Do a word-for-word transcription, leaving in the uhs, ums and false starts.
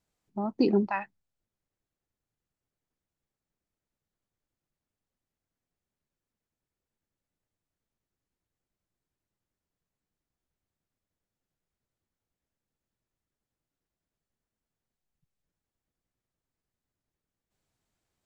Có tiện không ta?